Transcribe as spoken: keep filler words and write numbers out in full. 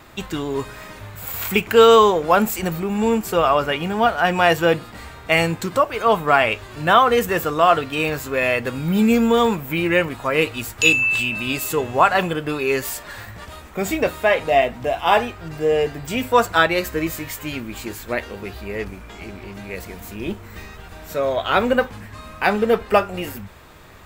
to flicker once in a blue moon, so I was like, you know what, I might as well. And to top it off, right, nowadays there's a lot of games where the minimum V RAM required is eight G B. So what I'm gonna do is, considering the fact that the R D, the, the GeForce R T X thirty sixty, which is right over here, if, if, if you guys can see, so I'm gonna I'm gonna plug this